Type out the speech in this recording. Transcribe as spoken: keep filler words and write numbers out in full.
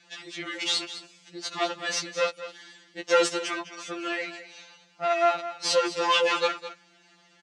And you reach it's kind of messy, but it does the job for me. Uh, so do I want to